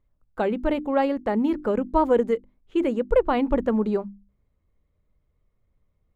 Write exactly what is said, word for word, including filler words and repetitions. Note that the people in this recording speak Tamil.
கழிப்பறை குழாயில் தண்ணீர் கருப்பா வருது. இதை எப்படி பயன்படுத்த முடியும்?